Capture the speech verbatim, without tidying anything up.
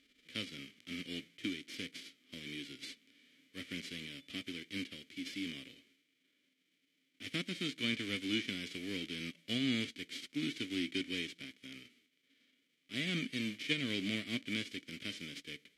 Cousin on an old two eighty-six, Holly muses, referencing a popular Intel P C model. I thought this was going to revolutionize the world in almost exclusively good ways back then. I am, in general, more optimistic than pessimistic,